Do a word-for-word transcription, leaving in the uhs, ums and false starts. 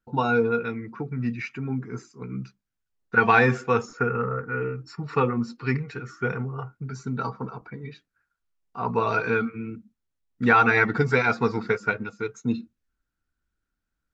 mal ähm, gucken, wie die Stimmung ist und wer weiß, was äh, äh, Zufall uns bringt, ist ja immer ein bisschen davon abhängig. Aber ähm, ja, naja, wir können es ja erstmal so festhalten, dass wir jetzt nicht